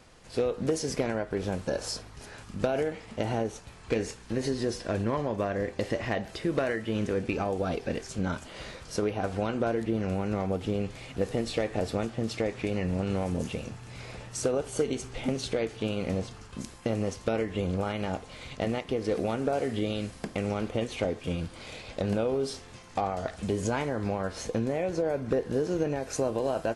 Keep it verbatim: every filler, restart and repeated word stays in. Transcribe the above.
So this is going to represent this. Butter, it has, because this is just a normal butter, if it had two butter genes it would be all white, but it's not. So we have one butter gene and one normal gene. The pinstripe has one pinstripe gene and one normal gene. So let's say these pinstripe gene and this and this butter gene line up, and that gives it one butter gene and one pinstripe gene, and those are designer morphs, and those are a bit. This is the next level up. That's